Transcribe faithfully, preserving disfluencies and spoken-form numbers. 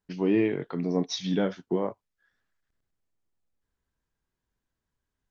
Je voyais euh, comme dans un petit village ou quoi.